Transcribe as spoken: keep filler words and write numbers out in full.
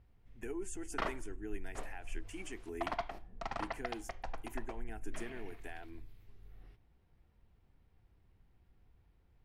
those sorts of things are really nice to have strategically, because if you're going out to dinner with them,